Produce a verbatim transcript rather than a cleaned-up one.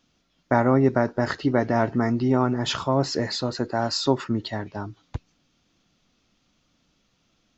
برای بدبختی و دردمندی آن اشخاص احساس تاسف میکردم.